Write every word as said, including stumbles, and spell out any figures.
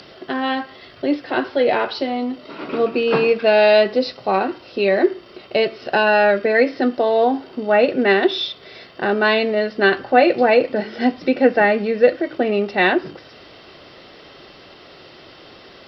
Uh, least costly option will be the dishcloth here. It's a very simple white mesh. Uh, mine is not quite white, but that's because I use it for cleaning tasks.